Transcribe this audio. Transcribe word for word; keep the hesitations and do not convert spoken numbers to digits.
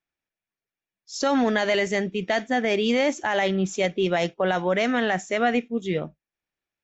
Som una de les entitats adherides a la iniciativa i col·laborem en la seva difusió.